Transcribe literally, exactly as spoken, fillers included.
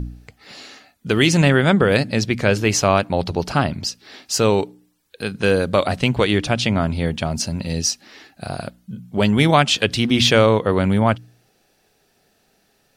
The reason they remember it is because they saw it multiple times. So the but I think what you're touching on here, Johnson, is uh, when we watch a T V show or when we watch